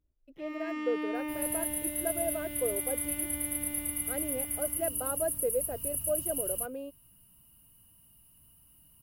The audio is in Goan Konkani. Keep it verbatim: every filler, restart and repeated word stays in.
केंद्रांत दोतोराक मेळपाक इतलो वेळ वाट पळोवपाची आनी हे असले बाबत सेवे खातीर पयशे मोडप आमी